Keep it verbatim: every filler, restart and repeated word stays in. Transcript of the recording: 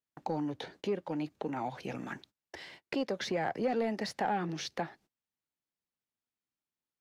koonnut Kirkon ikkuna-ohjelman. Kiitoksia jälleen tästä aamusta.